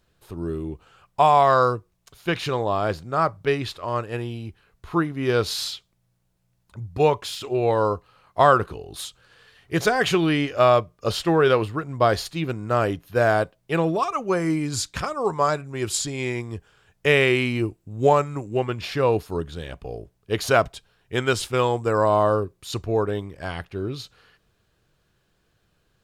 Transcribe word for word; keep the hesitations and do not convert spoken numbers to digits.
through are fictionalized, not based on any previous books or articles. It's actually uh, a story that was written by Stephen Knight that in a lot of ways kind of reminded me of seeing a one-woman show, for example, except in this film there are supporting actors.